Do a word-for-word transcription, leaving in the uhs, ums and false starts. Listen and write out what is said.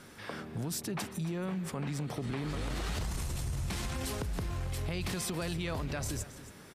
Wusstet ihr von diesem Problem? Hey, Chris Sorel hier und das ist